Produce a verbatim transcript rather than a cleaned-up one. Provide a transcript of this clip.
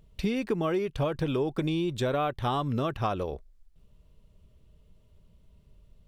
ઠીક મળી ઠઠ લોકની, જરા ઠામ ન ઠાલો.